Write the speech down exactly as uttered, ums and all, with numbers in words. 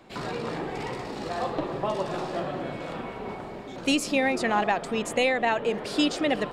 These hearings are not about tweets. They are about impeachment of the